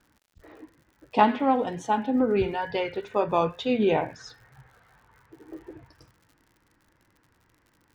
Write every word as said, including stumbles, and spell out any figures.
Cantoral and Santa Marina dated for about two years.